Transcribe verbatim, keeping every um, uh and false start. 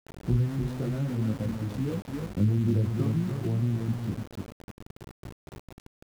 podem instal·lar una partició en un directori o en un fitxer.